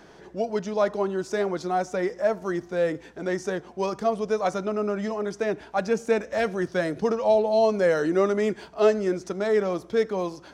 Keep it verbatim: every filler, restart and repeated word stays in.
what would you like on your sandwich? And I say, everything. And they say, well, it comes with this. I said, no, no, no, you don't understand. I just said everything. Put it all on there. You know what I mean? Onions, tomatoes, pickles,